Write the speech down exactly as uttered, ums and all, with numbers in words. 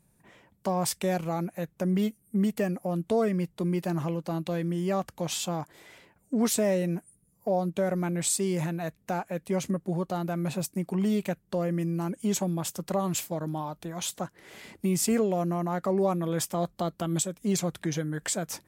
taas kerran, että mi, miten on toimittu, miten halutaan toimia jatkossa. Usein olen törmännyt siihen, että, että jos me puhutaan tämmöisestä niin kuin liiketoiminnan isommasta transformaatiosta, niin silloin on aika luonnollista ottaa tämmöiset isot kysymykset